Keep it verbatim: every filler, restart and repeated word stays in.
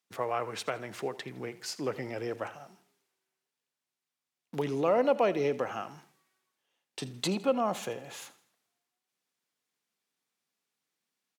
For a while, we're spending fourteen weeks looking at Abraham. We learn about Abraham to deepen our faith